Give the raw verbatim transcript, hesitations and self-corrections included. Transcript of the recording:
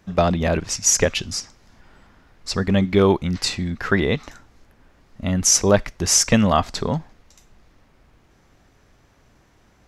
body out of these sketches. So we're going to go into Create and select the Skin Loft tool.